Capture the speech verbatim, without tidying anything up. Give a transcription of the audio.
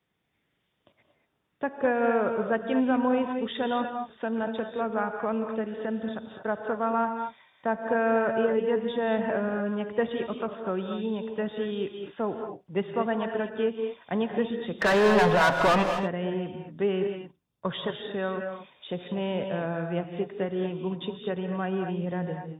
Tak zatím za moji zkušenost jsem načetla zákon, který jsem zpracovala, tak je vidět, že někteří o to stojí, někteří jsou vysloveně proti a někteří čekají na zákon, který by ošetřil všechny věci, které vůči kterým mají výhrady.